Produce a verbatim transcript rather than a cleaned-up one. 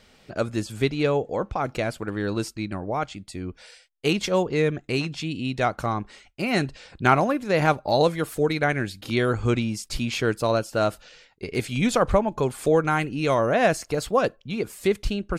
of this video or podcast, whatever you're listening or watching to, H O M A G E dot com. And not only do they have all of your 49ers gear, hoodies, t-shirts, all that stuff, if you use our promo code four nine E R S, guess what? You get fifteen percent